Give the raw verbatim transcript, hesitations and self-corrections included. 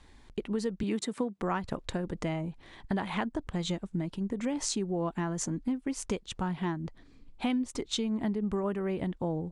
It was a beautiful, bright October day, and I had the pleasure of making the dress you wore, Alison, every stitch by hand, hem stitching and embroidery and all.